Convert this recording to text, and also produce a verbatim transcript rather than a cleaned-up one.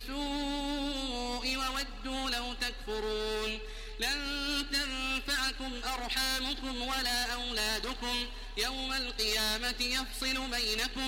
السوء وودوا لو تكفرون لن تنفعكم أرحامكم ولا أولادكم يوم القيامة يفصل بينكم